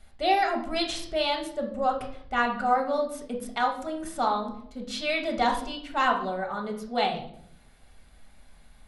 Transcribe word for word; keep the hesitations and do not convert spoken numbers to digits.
There a bridge spans the brook that gargled its elfling song to cheer the dusty traveler on its way.